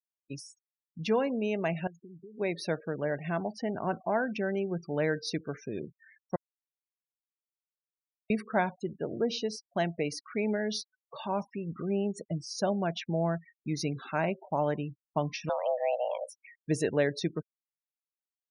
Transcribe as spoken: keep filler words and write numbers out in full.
Join me and my husband, big wave surfer Laird Hamilton, on our journey with Laird Superfood. We've crafted delicious plant-based creamers, coffee, greens, and so much more using high-quality functional ingredients. Visit Laird Superfood.